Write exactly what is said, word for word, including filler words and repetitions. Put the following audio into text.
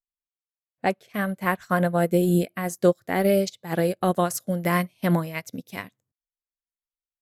و کمتر خانواده‌ای از دخترش برای آواز خوندن حمایت می‌کرد.